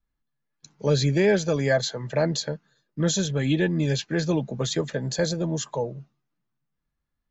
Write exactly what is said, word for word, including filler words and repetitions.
Les idees d'aliar-se amb França no s'esvaïren ni després de l'ocupació francesa de Moscou.